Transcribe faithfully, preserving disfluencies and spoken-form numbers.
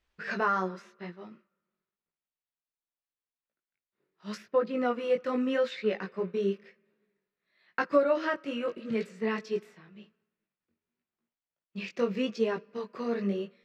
chválospevom. Hospodinovi je to milšie ako bík, ako rohatý juhnec s raticami. Nech to vidia pokorní